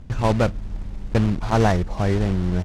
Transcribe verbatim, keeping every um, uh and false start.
เขาแบบเป็นอะไรพอยต์อะไรอย่างเงี้ย